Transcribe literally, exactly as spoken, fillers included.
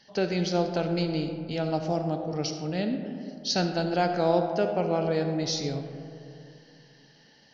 dins del termini i en la forma corresponent, s'entendrà que opta per la readmissió.